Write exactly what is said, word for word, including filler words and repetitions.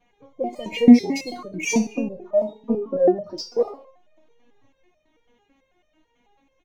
consacré au titre de champion de France contre notre espoir.